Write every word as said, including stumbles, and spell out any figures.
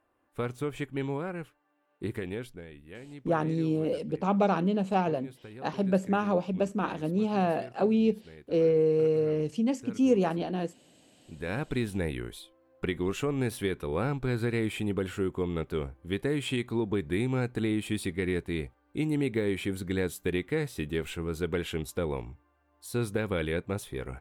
форцовщик мемуаров. يعني بتعبر عننا فعلا. احب اسمعها واحب اسمع اغانيها قوي. في ناس كتير يعني انا Да, признаюсь. Приглушенный свет лампы, озаряющий небольшую комнату, витающие клубы дыма от тлеющей сигареты и немигающий взгляд старика, сидевшего за большим столом, создавали атмосферу.